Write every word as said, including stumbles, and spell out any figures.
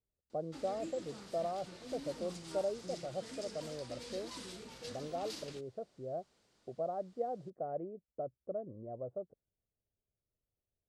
पञ्चाशदुत्तराष्टशतोत्तरैकसहस्रतमे वर्षे बंगाल प्रदेशस्य उपराज्याधिकारी तत्र न्यवसत्।